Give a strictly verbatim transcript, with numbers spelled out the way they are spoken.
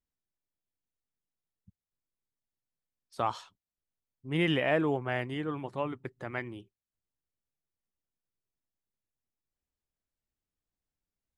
صح. مين اللي قال وما ينيل المطالب بالتمني؟